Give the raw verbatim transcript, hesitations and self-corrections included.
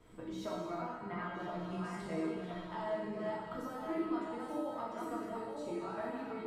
genre now than I used to, because um, I pretty much, before I discovered YouTube, I only really